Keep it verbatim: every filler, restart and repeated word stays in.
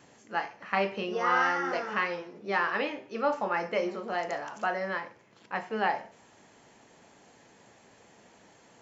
like high paying one that kind ya I mean even for my dad is also like that lah but then like I feel like